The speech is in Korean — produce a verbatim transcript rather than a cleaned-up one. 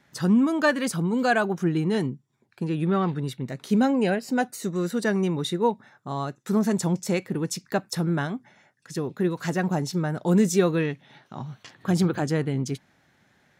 전문가들의 전문가라고 불리는 굉장히 유명한 분이십니다. 김학렬 스마트튜브 소장님 모시고 어, 부동산 정책 그리고 집값 전망 그죠? 그리고 가장 관심 많은 어느 지역을 어, 관심을 가져야 되는지